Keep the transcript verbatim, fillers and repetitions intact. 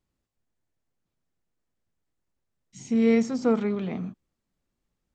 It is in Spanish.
Sí, eso es horrible.